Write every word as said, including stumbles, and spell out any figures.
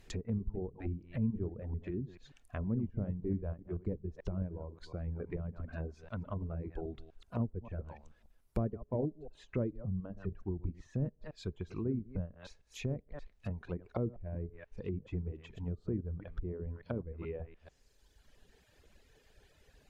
to import the angel images, and when you try and do that, you'll get this dialog saying that the item has an unlabeled alpha channel. By default, straight on message will be set, so just leave that checked and click OK for each image, and you'll see them appearing over here.